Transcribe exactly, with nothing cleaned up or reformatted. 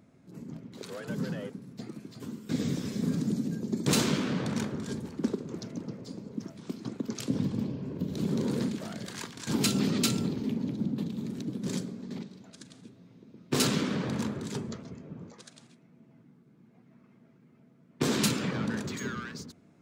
Throwing a grenade.